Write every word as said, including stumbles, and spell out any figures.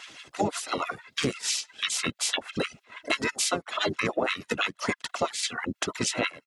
Poor fellow, yes, he said softly, and in so kindly a way that I crept closer and took his hand.